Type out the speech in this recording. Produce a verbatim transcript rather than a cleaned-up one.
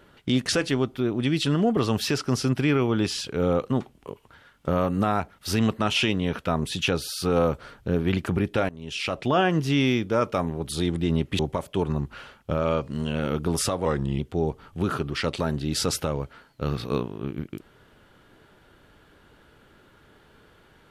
И, кстати, вот удивительным образом все сконцентрировались, ну, на взаимоотношениях там сейчас с Великобританией, с Шотландией, да, там вот заявление о повторном голосовании по выходу Шотландии из состава